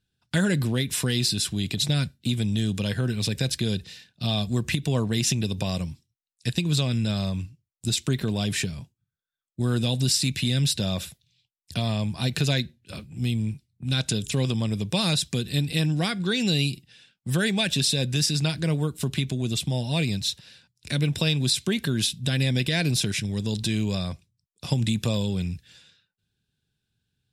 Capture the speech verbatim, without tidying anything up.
I heard a great phrase this week. It's not even new, but I heard it. I was like, that's good. Uh, where people are racing to the bottom. I think it was on um, the Spreaker live show where all this C P M stuff. Um, I, cause I, I mean, not to throw them under the bus, but, and, and Rob Greenlee very much has said, this is not going to work for people with a small audience. I've been playing with Spreaker's dynamic ad insertion where they'll do uh, Home Depot and